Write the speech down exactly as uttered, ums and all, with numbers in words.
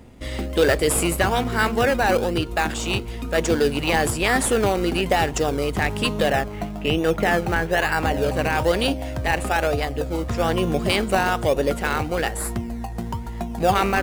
دولت سیزدهم همواره بر امید بخشی و جلوگیری از یأس و ناامیدی در جامعه تاکید دارد که این نکته از منظر عملیات روانی در فرایند حکمرانی مهم و قابل تأمل است. محمد